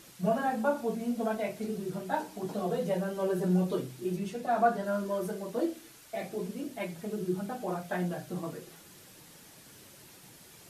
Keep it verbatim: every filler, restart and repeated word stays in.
মনে রাখবা প্রতিদিন তোমাকে এক থেকে দুই ঘন্টা পড়তে হবে জেনারেল নলেজের মতোই। এই বিষয়টা আবার জেনারেল নলেজের মতোই এক প্রতিদিন এক থেকে দুই ঘন্টা পড়ার টাইম রাখতে হবে।